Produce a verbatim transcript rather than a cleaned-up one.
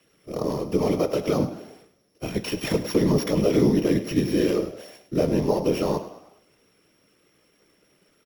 euh, devant le Bataclan, euh, qui était absolument scandaleux, où il a utilisé euh, la mémoire de gens